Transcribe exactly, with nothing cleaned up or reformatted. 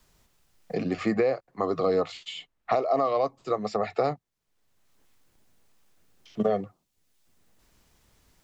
اللي فيه داء ما بيتغيرش. هل انا غلطت لما سامحتها؟ اشمعنى؟